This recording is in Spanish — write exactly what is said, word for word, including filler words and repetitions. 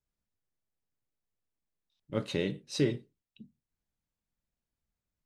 Ok, sí.